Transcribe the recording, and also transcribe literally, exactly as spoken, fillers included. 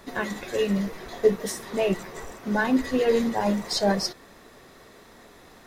and training with the snake, mind-clearing line just